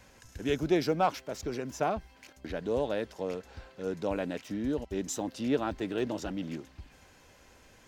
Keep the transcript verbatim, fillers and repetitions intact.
Eh bien écoutez, je marche parce que j'aime ça. J'adore être dans la nature et me sentir intégré dans un milieu.